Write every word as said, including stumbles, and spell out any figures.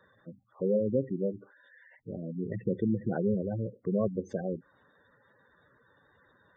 هو ذكي برضه، يعني احنا كنا احنا قاعدين على القهوة بنقعد بس عادي.